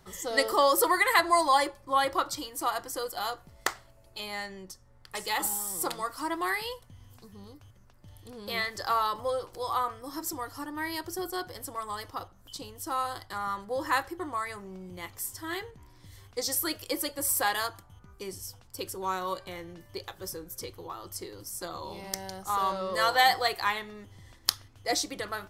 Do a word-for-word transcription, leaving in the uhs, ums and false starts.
So Nicole, so we're gonna have more Lolli Lollipop Chainsaw episodes up, and I guess oh. some more Katamari. Mm-hmm. Mm-hmm. And um, we'll we'll um we'll have some more Katamari episodes up and some more Lollipop Chainsaw. Um, we'll have Paper Mario next time. It's just like it's like the setup is takes a while and the episodes take a while too. So, yeah, so um, now that like I'm that should be done by